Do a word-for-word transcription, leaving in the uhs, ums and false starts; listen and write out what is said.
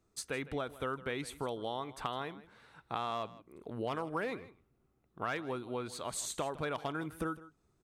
staple at third base for a long time, uh, won a ring, right? Was was a star, played one hundred thirteen